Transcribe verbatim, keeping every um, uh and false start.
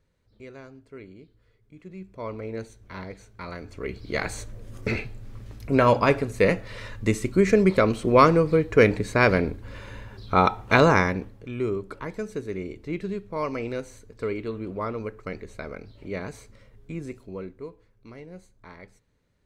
ln three e to the power minus x ln three. Yes. Now I can say this equation becomes one over twenty-seven uh, ln, look, I can say that three to the power minus three, it will be one over twenty-seven, yes, is equal to minus x